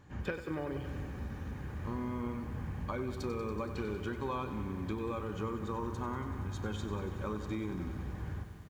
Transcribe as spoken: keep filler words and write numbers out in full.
Testimony. Um, I used to like to drink a lot and do a lot of drugs all the time, especially like L S D and